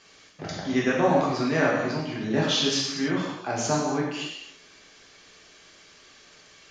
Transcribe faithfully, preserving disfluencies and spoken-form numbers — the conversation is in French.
Il est d'abord emprisonné à la prison du Lerchesflur à Sarrebruck.